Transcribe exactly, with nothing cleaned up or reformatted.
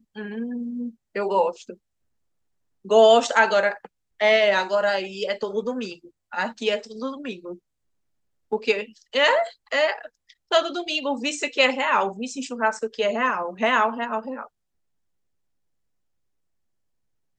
Hum, eu gosto. Gosto. Agora, é, agora aí é todo domingo. Aqui é todo domingo. Porque é, é todo domingo. O vício aqui é real. O vício em churrasco aqui é real. Real, real, real.